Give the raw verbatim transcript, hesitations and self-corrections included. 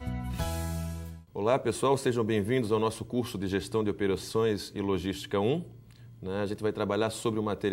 Olá pessoal, sejam bem-vindos ao nosso curso de Gestão de Operações e Logística um. A gente vai trabalhar sobre o material